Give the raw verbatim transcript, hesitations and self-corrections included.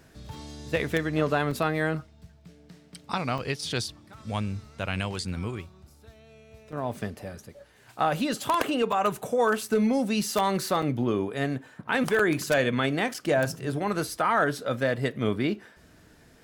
Is that your favorite Neil Diamond song, Aaron? I don't know. It's just one that I know was in the movie. They're all fantastic. Uh, he is talking about, of course, the movie Song Sung Blue, and I'm very excited. My next guest is one of the stars of that hit movie.